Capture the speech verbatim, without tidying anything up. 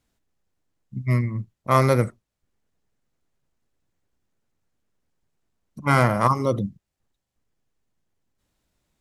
Hmm, anladım. Ha, anladım.